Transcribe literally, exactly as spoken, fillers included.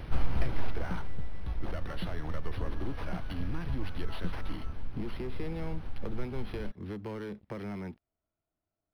Ekstra. Zapraszają Radosław Gruca i Mariusz Gierszewski. Już jesienią odbędą się wybory parlamentarne.